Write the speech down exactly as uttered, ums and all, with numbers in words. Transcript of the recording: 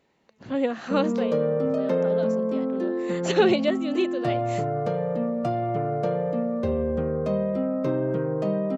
for your house, like for your toilet or something, I don't know. So we just use it to like